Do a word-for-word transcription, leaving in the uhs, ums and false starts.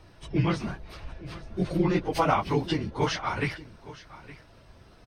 Umrzne. U kůly popadá proutěný koš a rychlý koš a rychlý.